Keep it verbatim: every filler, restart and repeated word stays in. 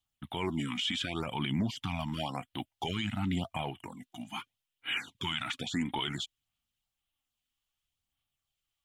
Kolmion sisällä oli mustalla maalattu koiran ja auton kuva. Koirasta sinkoili